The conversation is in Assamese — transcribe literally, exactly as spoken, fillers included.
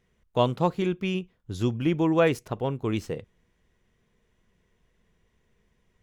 কণ্ঠশিল্পী জুবলী বৰুৱাই স্থাপন কৰিছে